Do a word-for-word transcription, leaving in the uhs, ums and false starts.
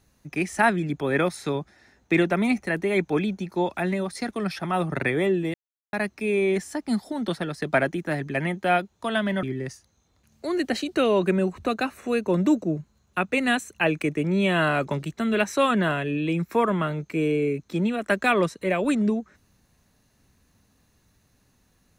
que es hábil y poderoso, pero también estratega y político al negociar con los llamados rebeldes para que saquen juntos a los separatistas del planeta con la menor posibles. Un detallito que me gustó acá fue con Dooku. Apenas al que tenía conquistando la zona le informan que quien iba a atacarlos era Windu,